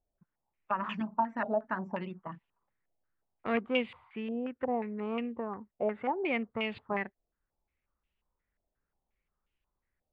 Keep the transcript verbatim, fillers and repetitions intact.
para no pasarla tan solita. Oye, sí, tremendo. Ese ambiente es fuerte.